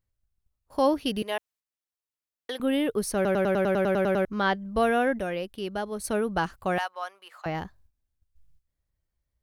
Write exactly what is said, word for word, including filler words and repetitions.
সৌ সিদিনাৰ ওদালগুৰিৰ ওচৰৰ মাতব্বৰৰ দৰে কেইবাবছৰো বাস কৰা বন বিষয়া